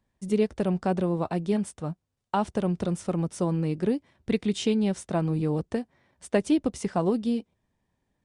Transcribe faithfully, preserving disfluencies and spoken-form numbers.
с директором кадрового агентства, автором трансформационной игры «Приключения в страну ЕОТ», статей по психологии